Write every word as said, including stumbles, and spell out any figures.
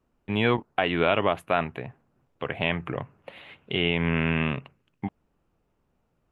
venido a ayudar bastante. Por ejemplo, em,